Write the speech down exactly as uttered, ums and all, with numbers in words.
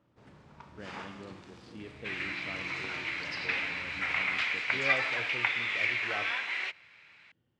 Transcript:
Brandon Ingram to see if they re-sign for this. Yes, I think he's, I think he